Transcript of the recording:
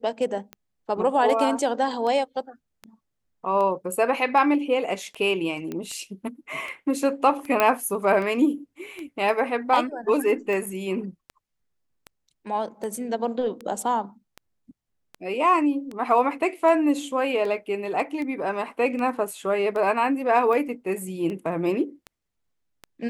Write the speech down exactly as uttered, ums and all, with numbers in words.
بقى كده. ما فبرافو عليكي ان هو انت واخداها هوايه بقطع. اه بس انا بحب اعمل هي الاشكال يعني، مش مش الطبخ نفسه، فاهماني؟ يعني بحب اعمل ايوه انا جزء فاهمه. التزيين. ما هو التزيين ده برضو بيبقى صعب. يعني ما هو محتاج فن شوية، لكن الأكل بيبقى محتاج نفس شوية بقى. أنا عندي بقى هواية التزيين، فاهماني؟